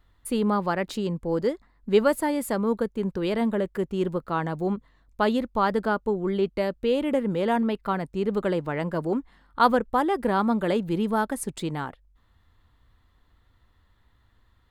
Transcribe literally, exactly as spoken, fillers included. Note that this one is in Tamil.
சீமா வறட்சியின் போது விவசாய சமூகத்தின் துயரங்களுக்கு தீர்வு காணவும், பயிர் பாதுகாப்பு உள்ளிட்ட பேரிடர் மேலாண்மைக்கான தீர்வுகளை வழங்கவும் அவர் பல கிராமங்களை விரிவாக சுற்றினார்.